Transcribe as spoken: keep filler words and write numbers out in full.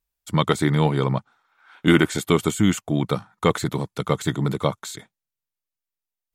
Magasiiniohjelma yhdeksästoista syyskuuta kaksituhattakaksikymmentäkaksi.